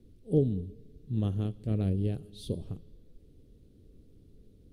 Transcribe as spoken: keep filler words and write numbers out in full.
Om Mahakaraya Soha.